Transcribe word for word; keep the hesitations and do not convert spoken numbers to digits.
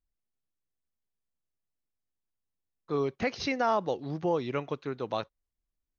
그 택시나 뭐 우버 이런 것들도 막